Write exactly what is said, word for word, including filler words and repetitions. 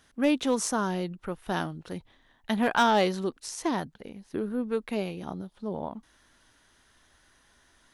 Rachel sighed profoundly, and her eyes looked sadly through her bouquet on the floor.